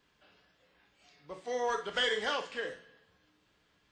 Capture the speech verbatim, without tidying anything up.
before debating health care.